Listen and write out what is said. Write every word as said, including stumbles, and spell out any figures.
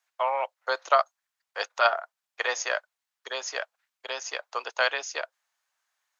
Oh, Petra, está Grecia, Grecia, Grecia. ¿Dónde está Grecia?